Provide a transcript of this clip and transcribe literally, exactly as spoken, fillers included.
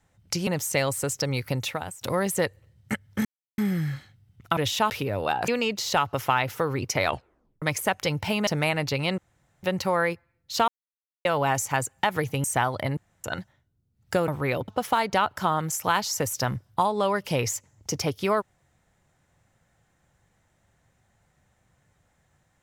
Do you have a sales system you can trust, or is it a shop P O S? You need Shopify for retail. From accepting payment to managing inventory, Shopify P O S has everything sell in person. Go to real shopify.com slash system, all lowercase, to take your